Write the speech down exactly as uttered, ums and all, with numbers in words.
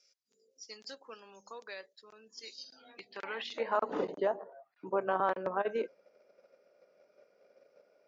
sinzi ukuntu umukobwa yatunzi itoroshi hakurya mbona ahantu hari